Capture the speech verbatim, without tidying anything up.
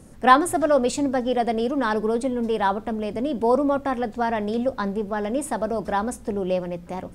గ్రామసభలో machine Bhagiratha నీరు నాలుగు రోజుల నుండి రావటం లేదని బోరు మోటార్ల ద్వారా నీళ్లు అందివ్వాలని సభలో గ్రామస్తులు లేవనెత్తారు.